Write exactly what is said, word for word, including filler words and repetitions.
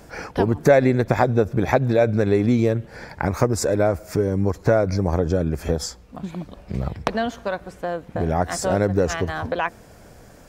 وبالتالي نتحدث بالحد الأدنى ليليا عن خمسة آلاف مرتاد لمهرجان الفحيص. ما شاء الله. نعم. بدنا نشكرك أستاذ. بالعكس أنا بدي أشكرك. بالعكس.